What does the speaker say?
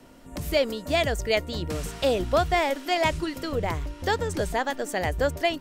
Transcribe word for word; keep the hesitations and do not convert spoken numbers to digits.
Semilleros Creativos, el poder de la cultura. Todos los sábados a las dos treinta.